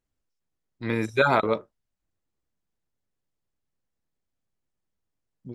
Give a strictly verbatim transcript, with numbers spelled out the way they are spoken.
من الذهب بقى.